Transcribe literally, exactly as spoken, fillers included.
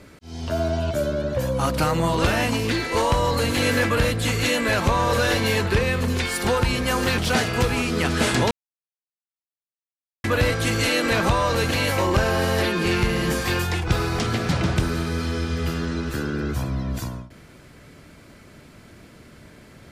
А там олені, олені, не бриті і не голені, дивні створіння, в них чать коріння. Бриті і не голені олені.